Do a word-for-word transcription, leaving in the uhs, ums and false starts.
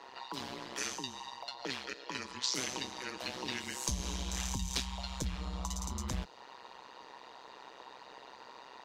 Every second, every minute.